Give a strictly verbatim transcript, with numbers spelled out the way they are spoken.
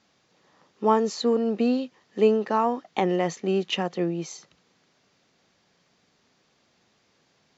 Wan Soon Bee Lin Gao and Leslie Charteris